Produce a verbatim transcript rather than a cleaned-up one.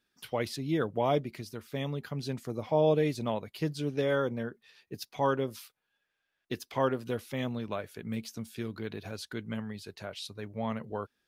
twice a year. Why? Because their family comes in for the holidays and all the kids are there, and they're, it's part of, it's part of their family life. It makes them feel good. It has good memories attached. So they want it work.